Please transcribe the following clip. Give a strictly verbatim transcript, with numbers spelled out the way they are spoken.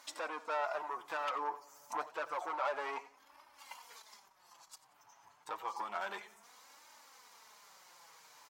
اشترط المبتاع متفق عليه. متفق عليه.